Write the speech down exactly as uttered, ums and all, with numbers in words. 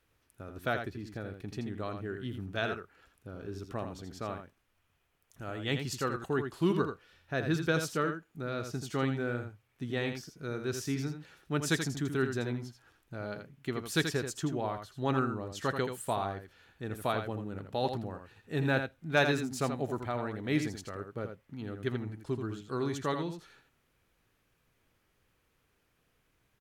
Uh, the fact that he's kind of continued on here even better uh, is a promising sign. Uh, Yankee starter Corey Kluber had his best start uh, since joining the, the Yanks uh, this season. Went six and two-thirds innings, uh, gave up six hits, two walks, one earned run, struck out five in a five one win at Baltimore. And that, that isn't some overpowering, amazing start, but, you know, given Kluber's early struggles,